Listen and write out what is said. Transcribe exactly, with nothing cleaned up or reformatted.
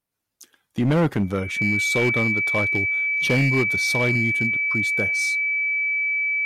The American version was sold under the title "Chamber of the Psi-Mutant Priestess".